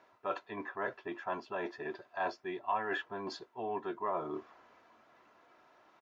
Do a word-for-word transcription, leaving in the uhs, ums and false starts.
but incorrectly translated as the Irishman's Alder Grove.